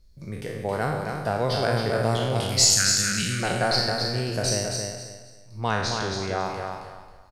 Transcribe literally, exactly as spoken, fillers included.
mikä voidaan, tää voi olla ihan mitä tahansa lisääntyä, niin ymmärtää sen, että miltä se maistuu ja